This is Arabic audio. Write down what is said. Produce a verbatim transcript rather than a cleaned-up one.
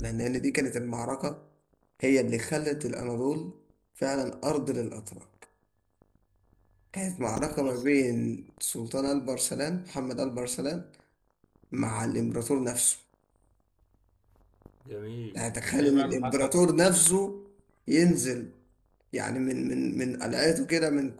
لأن دي كانت المعركة هي اللي خلت الأناضول فعلا أرض للأتراك. كانت معركة ما بس بين سلطان البرسلان محمد البرسلان مع الإمبراطور نفسه. جميل. يعني تخيل ايه إن بقى اللي حصل؟ الإمبراطور نفسه ينزل، يعني من من من قلعته كده، من